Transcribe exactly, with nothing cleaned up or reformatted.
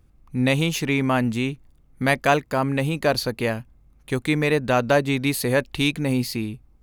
ਨਹੀਂ ਸ੍ਰੀਮਾਨ ਜੀ, ਮੈਂ ਕੱਲ੍ਹ ਕੰਮ ਨਹੀਂ ਕਰ ਸਕਿਆ ਕਿਉਂਕਿ ਮੇਰੇ ਦਾਦਾ ਜੀ ਦੀ ਸਿਹਤ ਠੀਕ ਨਹੀਂ ਸੀ।